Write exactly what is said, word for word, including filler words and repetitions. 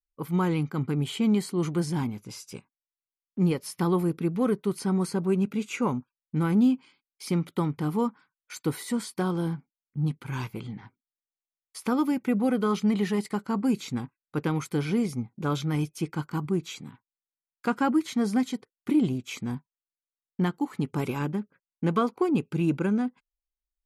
в маленьком помещении службы занятости. Нет, столовые приборы тут, само собой, ни при чем, но они — симптом того, что все стало неправильно. Столовые приборы должны лежать как обычно, потому что жизнь должна идти как обычно. Как обычно значит прилично. На кухне порядок, на балконе прибрано,